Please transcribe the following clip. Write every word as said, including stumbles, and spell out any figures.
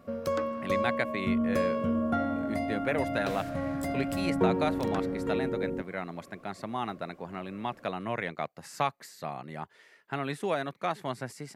eli McAfee-yhtiön perustajalla, tuli kiistaa kasvomaskista lentokenttäviranomaisten kanssa maanantaina, kun hän oli matkalla Norjan kautta Saksaan. Ja hän oli suojannut kasvonsa siis